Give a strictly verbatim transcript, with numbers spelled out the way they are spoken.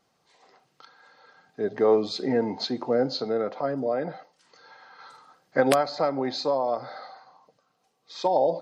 It goes in sequence and in a timeline. And last time we saw Saul